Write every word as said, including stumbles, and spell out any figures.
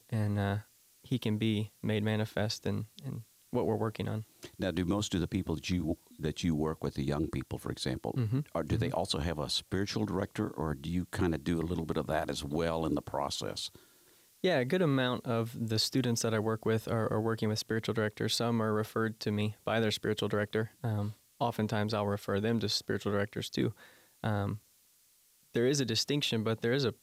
and uh, he can be made manifest in, in what we're working on. Now, do most of the people that you that you work with, the young people, for example, mm-hmm. or do mm-hmm. they also have a spiritual director, or do you kind of do a little bit of that as well in the process? Yeah, a good amount of the students that I work with are, are working with spiritual directors. Some are referred to me by their spiritual director. Um, oftentimes, I'll refer them to spiritual directors too. Um, there is a distinction, but there is a